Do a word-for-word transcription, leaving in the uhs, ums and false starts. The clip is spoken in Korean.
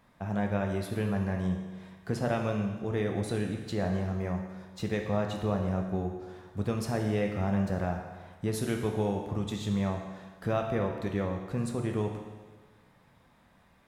하나가 예수를 만나니 그 사람은 오래 옷을 입지 아니하며 집에 거하지도 아니하고 무덤 사이에 거하는 자라. 예수를 보고 부르짖으며 그 앞에 엎드려 큰 소리로